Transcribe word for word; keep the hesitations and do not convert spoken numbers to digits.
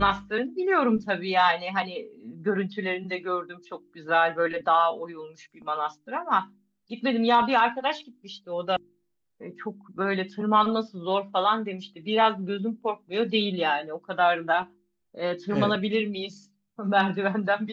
Manastır'ını biliyorum tabii yani hani görüntülerini de gördüm, çok güzel böyle dağa oyulmuş bir manastır ama gitmedim ya, bir arkadaş gitmişti, o da e, çok böyle tırmanması zor falan demişti. Biraz gözüm korkmuyor değil yani, o kadar da e, Evet. tırmanabilir miyiz merdivenden